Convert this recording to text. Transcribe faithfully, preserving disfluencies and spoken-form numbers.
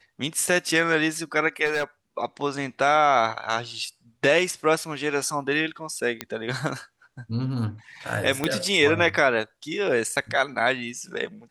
vinte e sete anos ali, se o cara quer ap- aposentar as dez próximas gerações dele, ele consegue, tá ligado? Uhum. Ah, É isso que muito é dinheiro, né, foda. cara? Que ó, é sacanagem isso, velho.